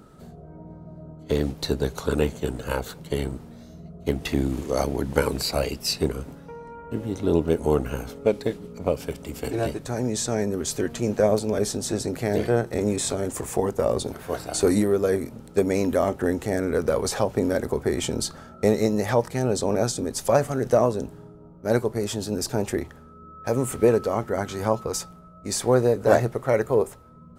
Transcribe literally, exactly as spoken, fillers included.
came to the clinic and half came came to uh, Woodbound sites, you know. Maybe a little bit more than half, but about fifty fifty. And at the time you signed, there was thirteen thousand licenses in Canada, yeah. and you signed for four thousand. four thousand. So you were like the main doctor in Canada that was helping medical patients. And in Health Canada's own estimates, five hundred thousand medical patients in this country. Heaven forbid a doctor actually help us. You swore that, that right. Hippocratic oath.